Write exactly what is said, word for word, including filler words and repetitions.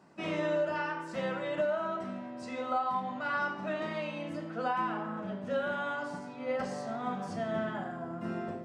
I tear it up till all my pain's a cloud of dust. Yes, sometimes